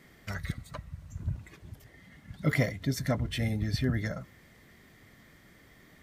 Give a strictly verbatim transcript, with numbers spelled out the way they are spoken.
back. Okay, just a couple changes. Here we go.